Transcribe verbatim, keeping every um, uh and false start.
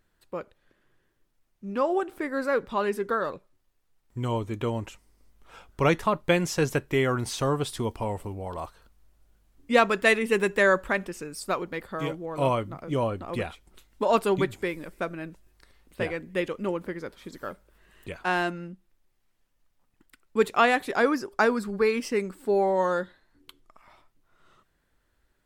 but no one figures out Polly's a girl. No, they don't. But I thought Ben says that they are in service to a powerful warlock. Yeah, but then he said that they're apprentices, so that would make her yeah. a warlock. Oh, not a, yeah, not a yeah. witch. But also a witch being a feminine thing, yeah. and they don't. No one figures out that she's a girl. Yeah. Um. Which I actually, I was, I was waiting for.